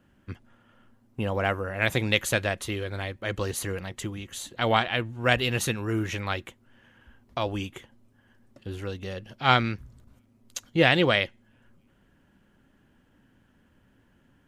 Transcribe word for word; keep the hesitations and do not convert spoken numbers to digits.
you know, whatever. And I think Nick said that too. And then I, I blazed through it in like two weeks. I, I read Innocent Rouge in like a week. It was really good. Um, yeah, anyway.